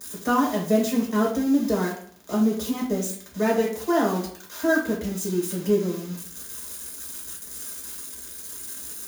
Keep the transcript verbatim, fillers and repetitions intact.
The thought of venturing out there in the dark on the campus rather quelled her propensity for giggling.